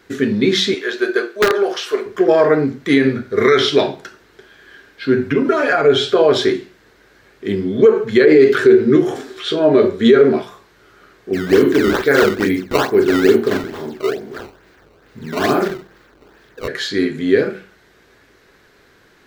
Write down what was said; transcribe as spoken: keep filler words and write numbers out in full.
definisie is dit 'n oorlogsverklaring teen Rusland. So doen daai arrestasie en hoop jy het genoeg same weermag om jou te beskerm teen die pak wat aan jou kant gaan kom. Maar ek sê weer,